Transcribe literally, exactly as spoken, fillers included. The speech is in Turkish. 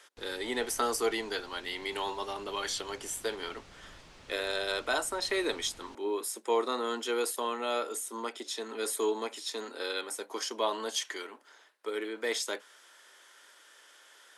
Ee, yine bir sana sorayım dedim. Hani emin olmadan da başlamak istemiyorum. Ee, ben sana şey demiştim. Bu spordan önce ve sonra ısınmak için ve soğumak için e, mesela koşu bandına çıkıyorum. Böyle bir beş dakika